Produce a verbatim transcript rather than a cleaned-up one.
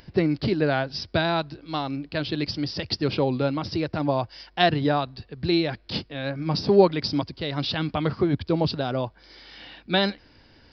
Det är en kille där, späd man, kanske liksom i sextio-årsåldern. Man ser att han var ärgad, blek. Man såg liksom att okej, okay, han kämpar med sjukdom och sådär. Men